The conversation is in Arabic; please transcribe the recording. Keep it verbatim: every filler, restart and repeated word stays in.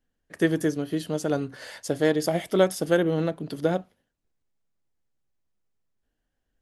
اكتيفيتيز مفيش مثلا سفاري؟ صحيح طلعت سفاري بما انك كنت في دهب؟